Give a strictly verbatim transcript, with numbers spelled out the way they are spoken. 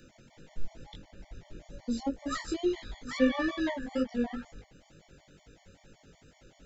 Запусти зеленое видео.